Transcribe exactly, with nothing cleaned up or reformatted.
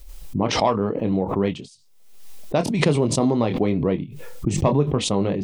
much harder and more courageous. That's because when someone like Wayne Brady, whose public persona is